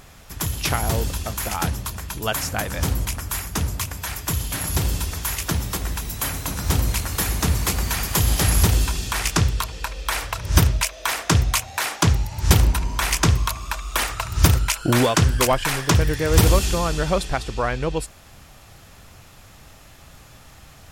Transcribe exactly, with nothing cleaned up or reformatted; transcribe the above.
child of God. Let's dive in. Welcome to the Washington Defender Daily Devotional. I'm your host, Pastor Brian Nobles.